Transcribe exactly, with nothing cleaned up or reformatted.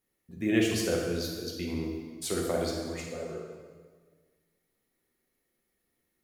The initial step is is being certified as a commercial diver.